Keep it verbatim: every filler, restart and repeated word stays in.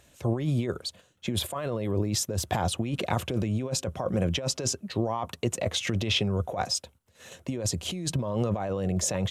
three years. She was finally released this past week after the U S Department of Justice dropped its extradition request. The U S accused Meng of violating sanctions